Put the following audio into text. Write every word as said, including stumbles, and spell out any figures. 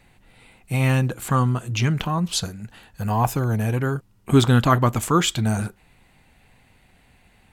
And from Jim Thompson, an author and editor, who's going to talk about the first in a